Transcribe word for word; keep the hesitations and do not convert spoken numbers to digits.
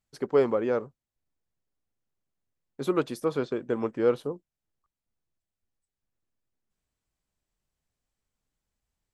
Es que pueden variar. Eso es lo chistoso ese, del multiverso.